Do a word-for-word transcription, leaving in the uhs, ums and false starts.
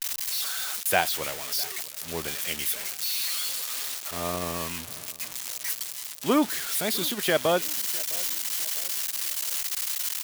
That's what I want to see more than anything. Um, Luke, thanks for the super chat, bud.